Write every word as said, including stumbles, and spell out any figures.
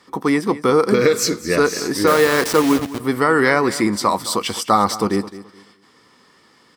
A couple of years ago, Burton. Burton, yes. So, so yeah, so we've, we've very rarely seen sort of such a star-studded